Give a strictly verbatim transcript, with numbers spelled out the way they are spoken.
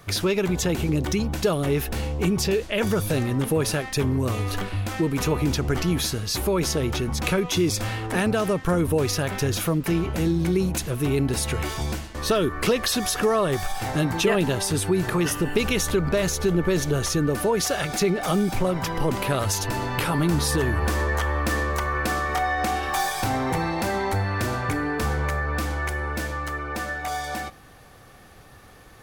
We're going to be taking a deep dive into everything in the voice acting world. We'll be talking to producers, voice agents, coaches, and other pro voice actors from the elite of the industry. So click subscribe and join yep. us as we quiz the biggest and best in the business in the Voice Acting Unplugged podcast, coming soon.